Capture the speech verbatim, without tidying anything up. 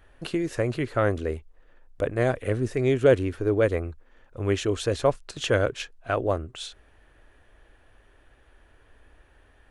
Thank you, thank you kindly. But now everything is ready for the wedding, and we shall set off to church at once.